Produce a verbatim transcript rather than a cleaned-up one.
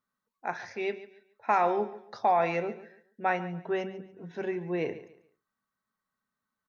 Achub pawb coel, mae'n gwyn friwydd.